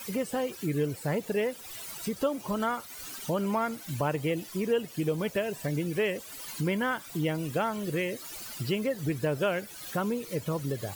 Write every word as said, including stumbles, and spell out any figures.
ᱵᱟᱨᱜᱮᱥᱟᱭ ᱤᱨᱟᱹᱞ ᱥᱟᱹᱦᱤᱛ ᱨᱮ ᱪᱤᱛᱳᱢ ᱠᱷᱚᱱᱟᱜ ᱚᱱᱢᱟᱱ ᱵᱟᱨᱜᱮᱞ ᱤᱨᱟᱹᱞ ᱠᱤᱞᱳᱢᱤᱴᱟᱨ ᱥᱟᱺᱜᱤᱧ ᱨᱮ ᱢᱮᱱᱟᱜ ᱤᱭᱟᱝᱜᱟᱝ ᱨᱮ ᱡᱮᱜᱮᱫ ᱵᱤᱨᱫᱟᱹᱜᱟᱲ ᱠᱟᱹᱢᱤ ᱮᱛᱚᱦᱚᱵ ᱞᱮᱫᱟ ᱾